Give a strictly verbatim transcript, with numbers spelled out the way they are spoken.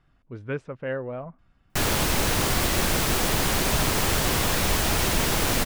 Was this a farewell?